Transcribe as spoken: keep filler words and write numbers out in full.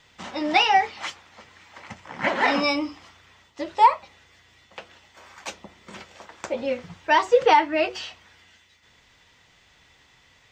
in there, and then zip that. Put your frosty beverage.